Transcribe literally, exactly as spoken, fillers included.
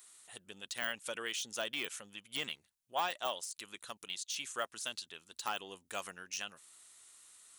had been the Terran Federation's idea from the beginning. Why else give the company's chief representative the title of Governor General?